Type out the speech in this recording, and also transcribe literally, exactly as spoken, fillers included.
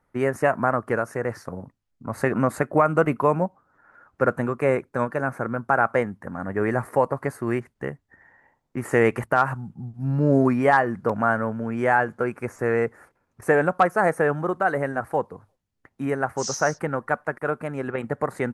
experiencia, mano, quiero hacer eso. No sé, no sé cuándo ni cómo, pero tengo que, tengo que lanzarme en parapente, mano. Yo vi las fotos que subiste y se ve que estabas muy alto, mano, muy alto y que se ve, se ven los paisajes, se ven brutales en la foto. Y en la foto sabes que no capta creo que ni el veinte por ciento